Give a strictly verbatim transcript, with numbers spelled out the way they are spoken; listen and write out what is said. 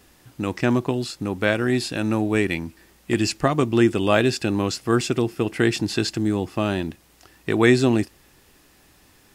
No chemicals, no batteries, and no weighting. It is probably the lightest and most versatile filtration system you will find. It weighs only